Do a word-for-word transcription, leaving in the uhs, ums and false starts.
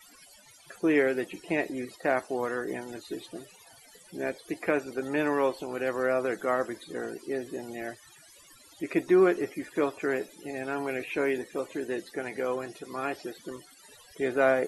clear that you can't use tap water in the system. And that's because of the minerals and whatever other garbage there is in there. You could do it if you filter it, and I'm going to show you the filter that's going to go into my system, because I